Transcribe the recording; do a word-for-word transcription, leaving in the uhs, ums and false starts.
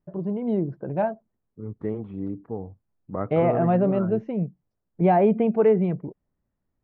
pros inimigos, tá ligado? Entendi, pô. É, é Bacana mais ou menos demais. assim. E aí tem, por exemplo,